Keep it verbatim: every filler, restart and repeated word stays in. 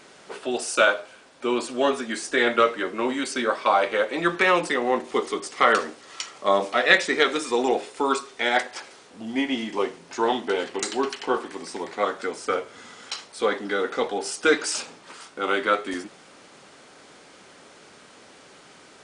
a full set. Those ones that you stand up, you have no use of your hi-hat, and you're balancing on one foot, so it's tiring. Um, I actually have, this is a little first act mini like drum bag, but it works perfect for this little cocktail set. So I can get a couple of sticks, and I got these